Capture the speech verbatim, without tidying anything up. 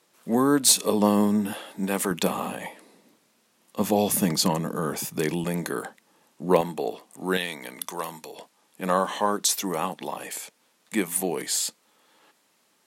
Words alone never die. Of all things on earth they linger, rumble, ring, and grumble, in our hearts throughout life, give voice.